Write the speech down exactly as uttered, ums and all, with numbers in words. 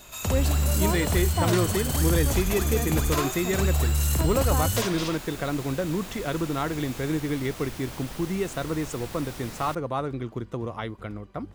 இன்றைய தமிழோசையில் முதலில் செய்தியறிக்கை, பின்னர் தொடரும் செய்தியரங்கத்தில் உலக வர்த்தக நிறுவனத்தில் கலந்து கொண்ட நூற்றி அறுபது நாடுகளின் பிரதிநிதிகள் ஏற்படுத்தியிருக்கும் புதிய சர்வதேச ஒப்பந்தத்தின் சாதக பாதகங்கள் குறித்த ஒரு ஆய்வுக் கண்ணோட்டம்.